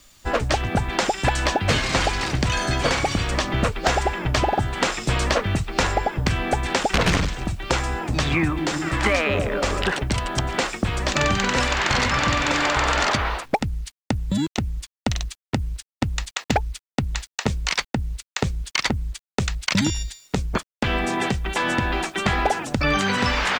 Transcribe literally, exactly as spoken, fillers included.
You failed.